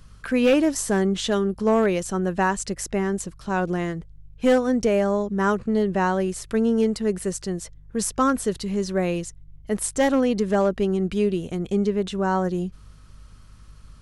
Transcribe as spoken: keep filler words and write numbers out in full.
Creative sun shone glorious on the vast expanse of cloudland, hill and dale, mountain and valley springing into existence, responsive to his rays, and steadily developing in beauty and individuality.